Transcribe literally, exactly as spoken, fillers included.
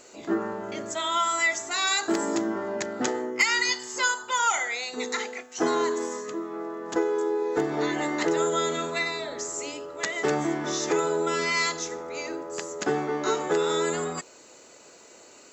It's all ersatz, and it's so boring I could plot. I don't, I don't want to wear sequins, show my attributes. I want to